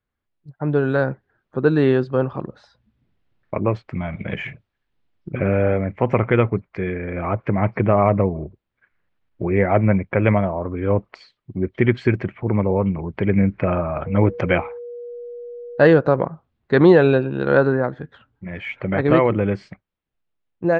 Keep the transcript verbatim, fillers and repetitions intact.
الحمد لله. فاضل لي اسبوعين وخلص. خلاص تمام ماشي. مم. آه من فترة كده كنت آه، قعدت معاك كده قعدة و... وإيه قعدنا نتكلم عن العربيات، وجبت لي بسيرة الفورمولا واحد وقلت لي إن أنت ناوي تتابعها. ايوه طبعا. جميله ال- الرياضه دي على فكره. ماشي، تابعتها عجبتني. ولا لسه؟ لا،